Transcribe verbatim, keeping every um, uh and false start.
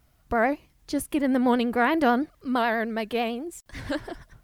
Bro, just getting the morning grind on, Myron McGaines.